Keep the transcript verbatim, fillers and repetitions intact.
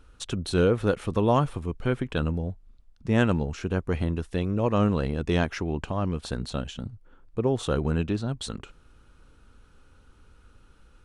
To observe that for the life of a perfect animal, the animal should apprehend a thing not only at the actual time of sensation, but also when it is absent.